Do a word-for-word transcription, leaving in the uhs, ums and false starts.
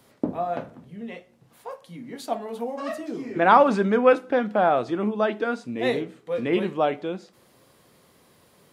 Uh, you na- Fuck you. Your summer was horrible fuck too. You. Man, I was in Midwest Pen Pals. You know who liked us? Native. Hey, but, Native but, liked us.